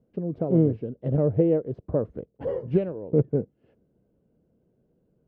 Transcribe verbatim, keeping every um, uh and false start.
national television, mm. and her hair is perfect, generally.